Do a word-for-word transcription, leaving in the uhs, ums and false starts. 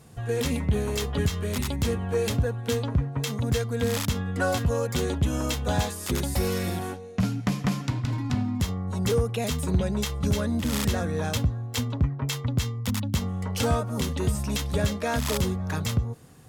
Baby, baby, baby, baby, baby. No go to do pass yourself. You no get the money, you want do loud loud. Trouble to sleep, younger go wake up.